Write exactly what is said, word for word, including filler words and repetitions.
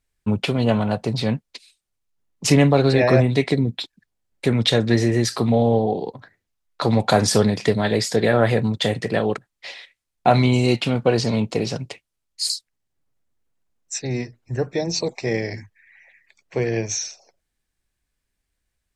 mucho me llaman la atención. Sin embargo, soy Ya, consciente que, much- que muchas veces es como, como cansón el tema de la historia, a mucha gente le aburre. A mí, de hecho, me parece muy interesante. sí, yo pienso que, pues,